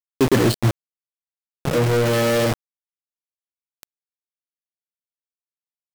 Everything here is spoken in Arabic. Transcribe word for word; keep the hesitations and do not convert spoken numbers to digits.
اسمه